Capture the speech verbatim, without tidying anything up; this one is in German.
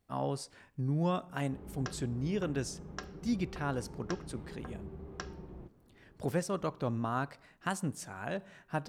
aus, nur ein funktionierendes digitales Produkt zu kreieren. Professor Doktor Mark Hassenzahl hat